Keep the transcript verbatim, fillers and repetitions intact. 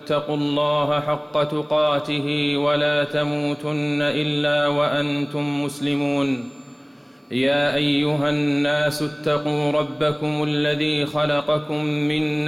اتقوا الله حق تقاته ولا تموتن إلا وأنتم مسلمون. يا أيها الناس اتقوا ربكم الذي خلقكم من